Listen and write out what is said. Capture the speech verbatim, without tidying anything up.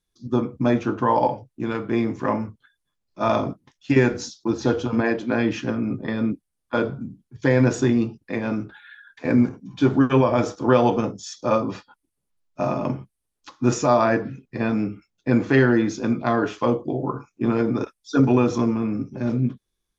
the major draw, you know, being from uh, kids with such an imagination and a fantasy, and and to realize the relevance of um, the side and and fairies and Irish folklore, you know, and the symbolism and and